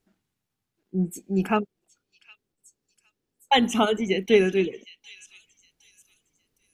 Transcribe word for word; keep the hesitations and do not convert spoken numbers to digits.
你你看漫长的季节，对的对的，